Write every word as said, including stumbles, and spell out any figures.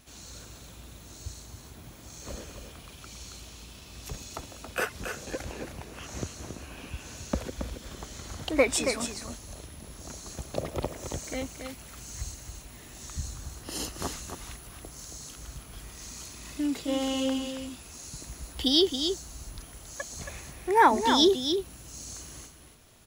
There, cheese one. Cheese one. Okay, okay. Okay. P? P? No, no. D. D.